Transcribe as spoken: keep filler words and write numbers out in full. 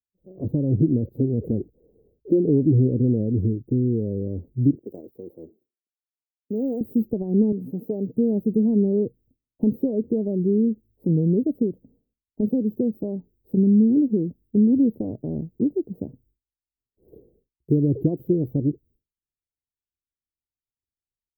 Og så er der en hel masse ting, jeg kan. Den åbenhed og den ærlighed, det er jeg vildt begejstret for. Noget, jeg også synes, der var enormt interessant, det er altså det her med, han så ikke det at være ledig som noget negativt. Han så det i stedet for som en mulighed. En mulighed for at udvikle sig. Det at være jobsøger for den